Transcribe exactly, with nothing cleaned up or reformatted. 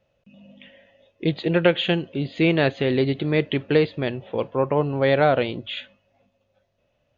Its introduction is seen as a legitimate replacement for Proton Vira range.